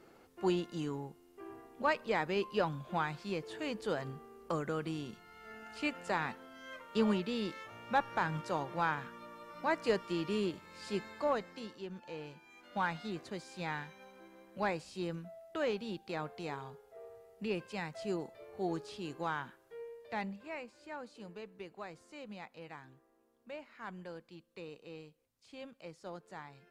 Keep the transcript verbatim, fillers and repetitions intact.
肥油，我也要用欢喜的嘴唇学落你。七节，因为你要帮助我，我就伫你是果的低音下欢喜出声。我的心对你调调，你的正手扶持我。但遐小想要灭我的性命的人，要陷落伫地的深的所在，